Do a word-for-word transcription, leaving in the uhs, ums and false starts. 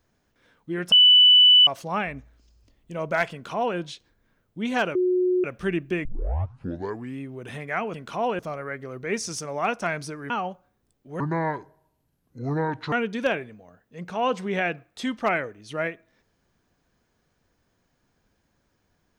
We were talking offline, you know, back in college, we had a, a pretty big where we would hang out with in college on a regular basis. And a lot of times that we now we're not, we're not trying to do that anymore. In college, we had two priorities, right?